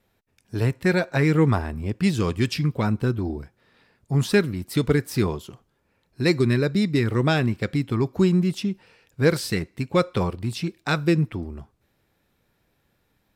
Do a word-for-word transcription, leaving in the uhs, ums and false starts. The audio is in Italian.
Lettera ai Romani, episodio cinquantadue. Un servizio prezioso. Leggo nella Bibbia in Romani capitolo quindici, versetti quattordici a ventuno.